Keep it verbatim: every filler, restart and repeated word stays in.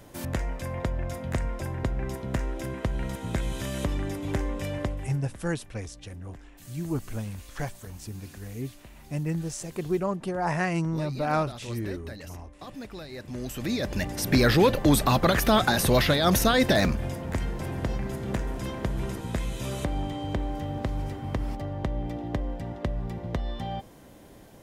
In the first place, General, you were playing preference in the grade, and in the second, we don't care a hang about you. Apmeklējiet mūsu vietni, spiežot uz aprakstā esošajām saitēm.